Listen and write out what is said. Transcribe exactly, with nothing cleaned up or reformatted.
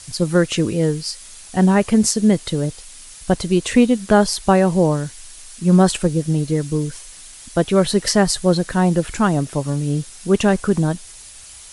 So virtue is, and I can submit to it, but to be treated thus by a whore, you must forgive me, dear Booth, but your success was a kind of triumph over me, which I could not